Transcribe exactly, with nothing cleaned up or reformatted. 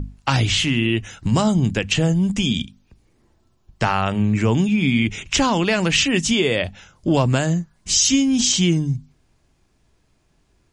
爱是梦的真谛。当荣誉照亮了世界，我们欣欣